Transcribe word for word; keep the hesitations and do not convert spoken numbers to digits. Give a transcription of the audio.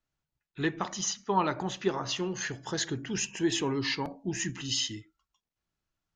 Les participants à la conspiration furent presque tous tués sur-le-champ ou suppliciés.